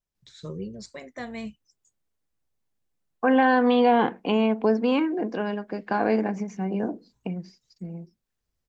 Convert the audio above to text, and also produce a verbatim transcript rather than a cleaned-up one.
tus sobrinos? Cuéntame. Hola amiga, Eh, pues bien, dentro de lo que cabe, gracias a Dios. Este,